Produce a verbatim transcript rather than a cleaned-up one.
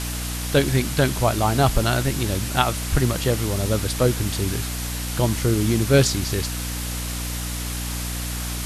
don't think don't quite line up. And I think, you know, out of pretty much everyone I've ever spoken to that's gone through a university system,